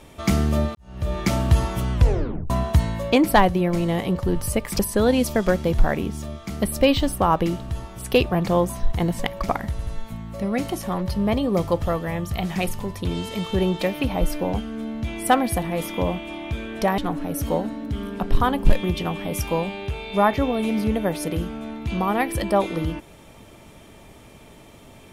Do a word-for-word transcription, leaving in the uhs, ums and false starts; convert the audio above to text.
Inside the arena includes six facilities for birthday parties, a spacious lobby, skate rentals, and a snack bar. The rink is home to many local programs and high school teams, including Durfee High School, Somerset High School, Diagonal High School, Apponequet Regional High School, Roger Williams University, Monarchs Adult League,